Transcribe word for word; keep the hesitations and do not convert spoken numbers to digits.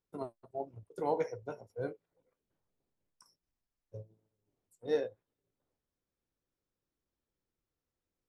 من كتر ما هو بيحبها، فاهم؟ هي